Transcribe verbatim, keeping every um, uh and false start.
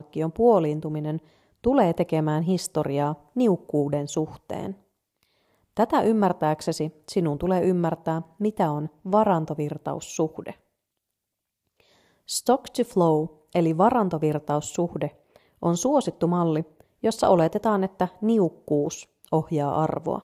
palkkion puoliintuminen tulee tekemään historiaa niukkuuden suhteen. Tätä ymmärtääksesi sinun tulee ymmärtää, mitä on varantovirtaussuhde. Stock to flow eli varantovirtaussuhde on suosittu malli, jossa oletetaan, että niukkuus ohjaa arvoa.